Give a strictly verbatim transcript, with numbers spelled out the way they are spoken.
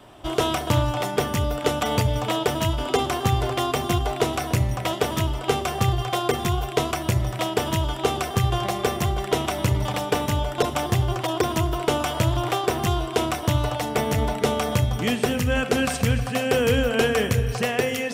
Yüzüme püskürttü